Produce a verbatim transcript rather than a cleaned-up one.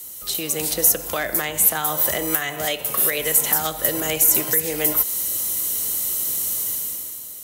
Choosing to support myself in my like greatest health and my superhuman